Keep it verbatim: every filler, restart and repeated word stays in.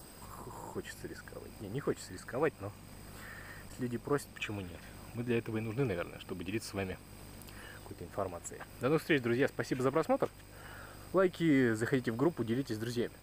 хочется рисковать. Не, не хочется рисковать, но если люди просят, почему нет? Мы для этого и нужны, наверное, чтобы делиться с вами какой-то информацией. До новых встреч, друзья. Спасибо за просмотр. Лайки, заходите в группу, делитесь с друзьями.